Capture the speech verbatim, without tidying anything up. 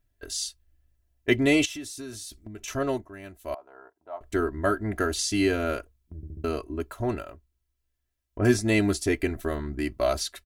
Ignatius's maternal grandfather, Doctor Martin Garcia de Licona, well, his name was taken from the Basque